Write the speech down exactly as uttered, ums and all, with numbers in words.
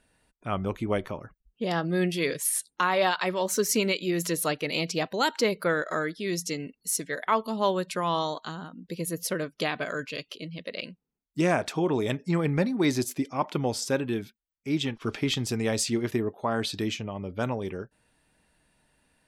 uh, milky white color. Yeah, moon juice. I, uh, I've also seen it used as like an anti-epileptic or, or used in severe alcohol withdrawal um, because it's sort of GABAergic inhibiting. Yeah, totally. And, you know, in many ways, it's the optimal sedative agent for patients in the I C U if they require sedation on the ventilator.